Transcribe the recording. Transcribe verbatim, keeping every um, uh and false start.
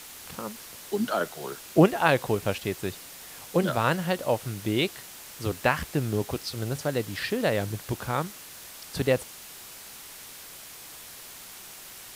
Tanz. Und Alkohol. Und Alkohol, versteht sich. Und ja. waren halt auf dem Weg, so dachte Mirko zumindest, weil er die Schilder ja mitbekam, zu der